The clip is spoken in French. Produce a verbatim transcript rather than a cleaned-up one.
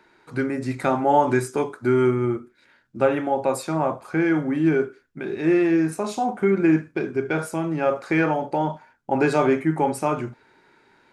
de médicaments, des stocks de d'alimentation après, oui. euh, mais- Et sachant que les, pe- des personnes il y a très longtemps ont déjà vécu comme ça, du coup.